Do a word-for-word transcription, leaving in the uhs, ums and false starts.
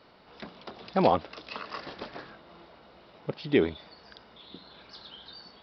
Come on. What are you doing?